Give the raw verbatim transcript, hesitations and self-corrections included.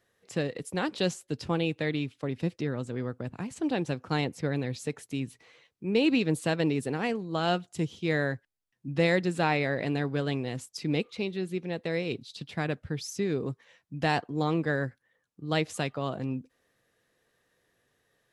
To, it's not just the twenty, thirty, forty, fifty year olds that we work with. I sometimes have clients who are in their sixties, maybe even seventies. And I love to hear their desire and their willingness to make changes even at their age, to try to pursue that longer life cycle. And